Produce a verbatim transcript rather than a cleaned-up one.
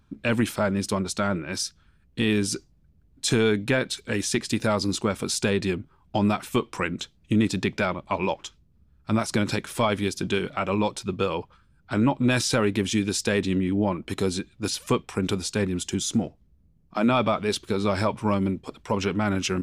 every fan needs to understand this, is to get a sixty thousand square foot stadium on that footprint, you need to dig down a lot. And that's going to take five years to do, add a lot to the bill, and not necessarily gives you the stadium you want because the footprint of the stadium is too small. I know about this because I helped Roman put the project manager